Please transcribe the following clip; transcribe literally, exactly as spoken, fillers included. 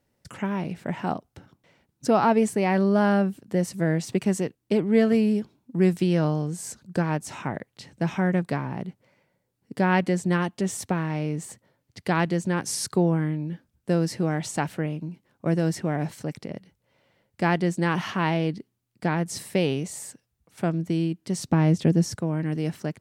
cry for help. So obviously I love this verse because it, it really reveals God's heart, the heart of God. God does not despise, God does not scorn those who are suffering or those who are afflicted. God does not hide God's face from the despised or the scorned or the afflicted.